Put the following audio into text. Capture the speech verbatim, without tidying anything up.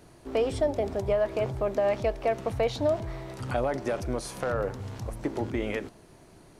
patient and on the other hand for the healthcare professional. I like the atmosphere of people being in.